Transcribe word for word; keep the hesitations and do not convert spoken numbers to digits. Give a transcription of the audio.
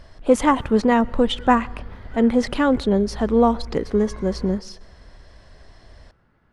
His hat was now pushed back, and his countenance had lost its listlessness.